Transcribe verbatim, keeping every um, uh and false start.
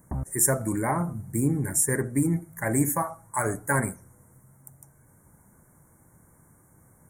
es Abdullah bin Nasser bin Khalifa Al Thani.